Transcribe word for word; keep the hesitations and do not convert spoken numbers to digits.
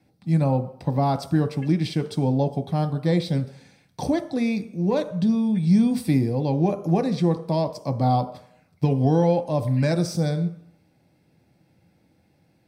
you know, provide spiritual leadership to a local congregation. Quickly, what do you feel, or what, what is your thoughts about the world of medicine